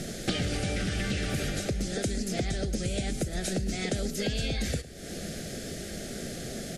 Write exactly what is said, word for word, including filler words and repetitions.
Doesn't matter where, doesn't matter when.